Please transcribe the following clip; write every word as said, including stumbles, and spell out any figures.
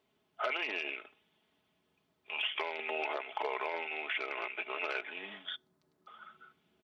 همه دوستان و همکاران و شنوندگان عزیز،